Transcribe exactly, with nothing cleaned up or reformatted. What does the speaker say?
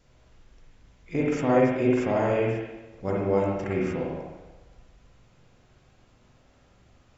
eight five eight five one one three four.